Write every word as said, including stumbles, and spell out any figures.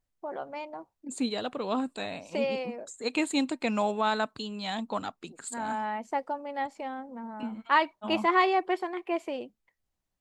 por lo menos. Si ya la probaste, y- y- Sí, es que siento que no va la piña con la pizza. no, esa combinación, no. Mm, Ah, no. quizás haya personas que sí.